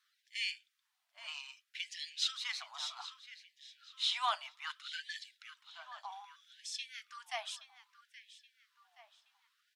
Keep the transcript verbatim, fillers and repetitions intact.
哎哎，平常出些什么事啊？希望你不要躲在那里，不要躲在那里。哦，现在都在，现在都在，现在都在，现在。